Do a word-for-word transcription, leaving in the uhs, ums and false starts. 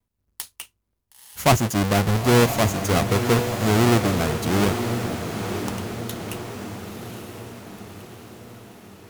Fásitì Ìbàdàn jẹ́ fásitì àkọ́kọ́ ní orílẹ̀-èdè Nàìjíríà.